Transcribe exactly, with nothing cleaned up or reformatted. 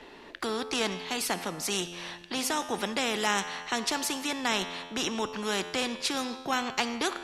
Cứ tiền hay sản phẩm gì, lý do của vấn đề là hàng trăm sinh viên này bị một người tên Trương Quang Anh Đức